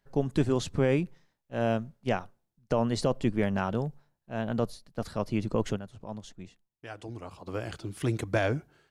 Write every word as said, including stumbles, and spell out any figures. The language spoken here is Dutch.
komt te veel spray, uh, ja, dan is dat natuurlijk weer een nadeel. Uh, en dat, dat geldt hier natuurlijk ook zo, net als op andere circuits. Ja, donderdag hadden we echt een flinke bui.